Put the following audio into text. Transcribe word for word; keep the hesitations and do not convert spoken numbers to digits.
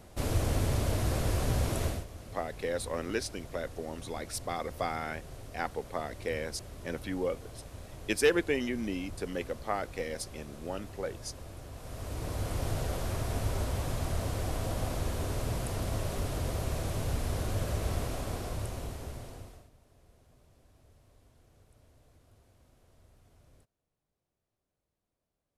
Podcasts on listening platforms like Spotify, Apple Podcasts, and a few others. It's everything you need to make a podcast in one place.